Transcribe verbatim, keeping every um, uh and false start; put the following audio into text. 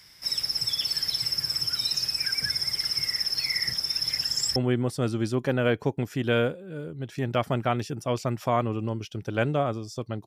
Irgendwie muss man sowieso generell gucken, viele, äh, mit vielen darf man gar nicht ins Ausland fahren oder nur in bestimmte Länder. Also das sollte man